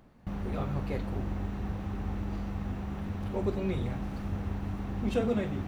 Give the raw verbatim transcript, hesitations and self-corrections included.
กูยอมเขาเกลียดกูว่ากูต้องหนีอ่ะมึงช่วยกูหน่อยดิ